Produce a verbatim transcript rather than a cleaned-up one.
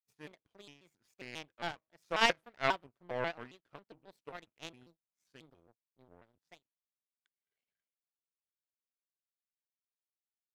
please stand up. Aside from Alvin Kamara, are you comfortable starting any single New Orleans Saint?